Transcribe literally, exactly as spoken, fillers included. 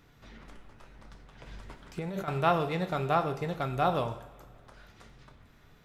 Tiene candado, tiene candado, tiene candado.